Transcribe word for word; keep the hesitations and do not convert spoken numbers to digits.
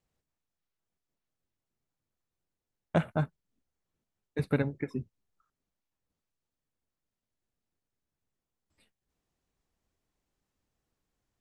Esperemos que sí.